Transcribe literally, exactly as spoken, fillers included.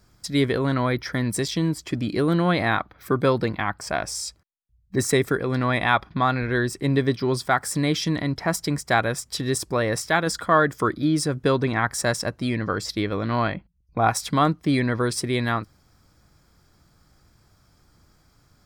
City of Illinois transitions to the Illinois app for building access. The Safer Illinois app monitors individuals' vaccination and testing status to display a status card for ease of building access at the University of Illinois. Last month, the university announced